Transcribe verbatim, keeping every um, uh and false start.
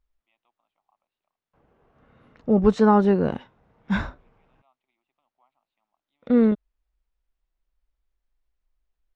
别人都可能选滑板鞋了。我不知道这个哎。嗯。